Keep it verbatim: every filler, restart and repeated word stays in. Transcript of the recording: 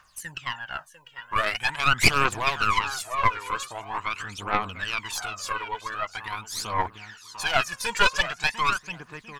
It's in Canada. It's in Canada. Right, and, and I'm sure as well there was probably First World War veterans around, and they understood sort of what we were up against. So, so yeah, it's, it's interesting to take those.